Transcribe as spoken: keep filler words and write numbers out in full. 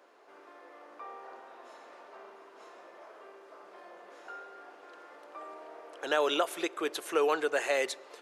And now a luff liquid to flow under the head